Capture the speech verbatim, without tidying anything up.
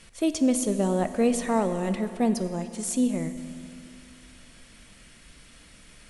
Say to Miss Savell that Grace Harlow and her friends would like to see her.